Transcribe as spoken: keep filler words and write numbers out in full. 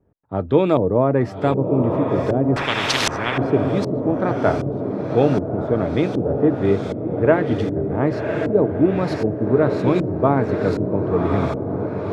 A dona Aurora estava com dificuldades para utilizar os serviços contratados, como o funcionamento da T V, grade de canais e algumas configurações básicas do controle remoto.